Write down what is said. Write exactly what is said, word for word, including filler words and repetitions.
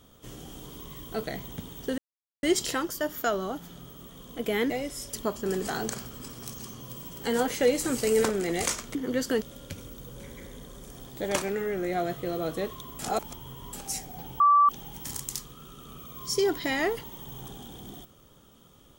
Okay, so these chunks that fell off, again, guys, to pop them in the bag. And I'll show you something in a minute. I'm just going to... I don't know really how I feel about it. Oh. See up here?